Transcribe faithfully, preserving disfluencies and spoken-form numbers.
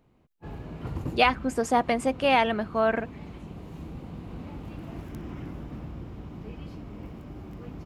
Ya, justo, o sea, pensé que a lo mejor